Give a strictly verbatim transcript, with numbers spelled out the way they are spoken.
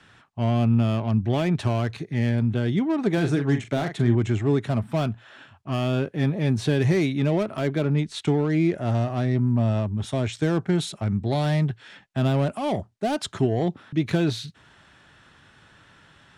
on uh, on Blind Talk, and uh, you were one of the guys that reached back to me, which was really kind of fun, uh, and and said, "Hey, you know what? I've got a neat story. Uh, I am a massage therapist. I'm blind," and I went, "Oh, that's cool," because